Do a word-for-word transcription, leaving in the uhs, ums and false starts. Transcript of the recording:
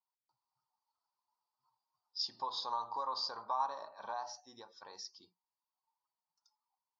Si possono ancora osservare resti di affreschi.